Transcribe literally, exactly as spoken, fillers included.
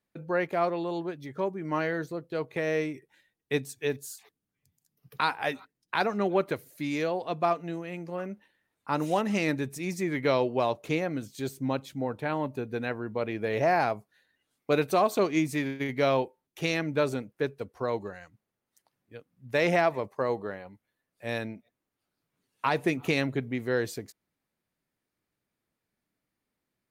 break out a little bit. Jacoby Myers looked okay. It's it's I, I I don't know what to feel about New England. On one hand, it's easy to go, well, Cam is just much more talented than everybody they have. But it's also easy to go, Cam doesn't fit the program. You know, they have a program, and I think Cam could be very successful.